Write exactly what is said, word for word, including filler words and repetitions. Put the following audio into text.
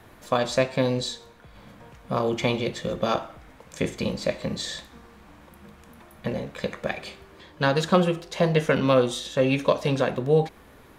five seconds. I will change it to about fifteen seconds and then click back. Now this comes with ten different modes. So you've got things like the walk,